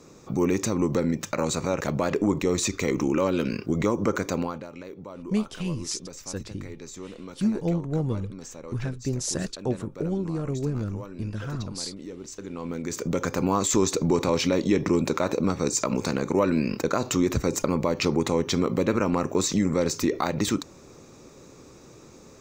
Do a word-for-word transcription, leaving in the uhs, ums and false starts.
ቦሌ ተብሎ በሚጠራው ሰፈር ከባድ ውጊያዎች ሲካሄዱ ውለዋል። ውጊያው በከተማዋ ዳር ላይ ባሉ አካባቢዎች በስፋት የተካሄደ ሲሆን መከላከያው ከባድ መሳሪያዎችን set over all the other women in the house. የብልጽግናው መንግስት በከተማዋ ሶስት ቦታዎች ላይ የድሮን ጥቃት መፈጸሙ ተነግሯል። ጥቃቱ የተፈጸመባቸው ቦታዎችም በደብረ ማርቆስ ዩኒቨርሲቲ አዲሱ